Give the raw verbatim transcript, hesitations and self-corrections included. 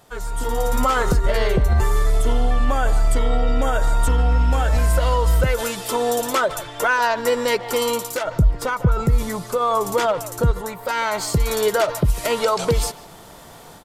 Too much, ayy. Too much, too much, too much. These hoes say we too much. Riding in that king truck. Chopper leave you corrupt. Cause we find shit up. And your bitch